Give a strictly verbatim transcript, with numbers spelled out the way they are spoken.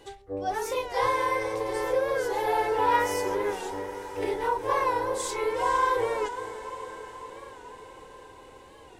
Você canta dos abraços que não vão chegar.